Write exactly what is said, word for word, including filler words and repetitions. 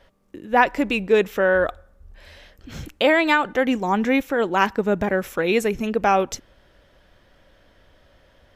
that could be good for airing out dirty laundry, for lack of a better phrase. I think about